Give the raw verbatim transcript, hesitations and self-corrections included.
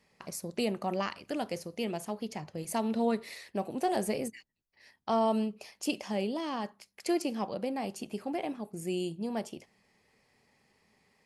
Cái số tiền còn lại, tức là cái số tiền mà sau khi trả thuế xong thôi, nó cũng rất là dễ dàng. Ờm, chị thấy là chương trình học ở bên này, chị thì không biết em học gì nhưng mà chị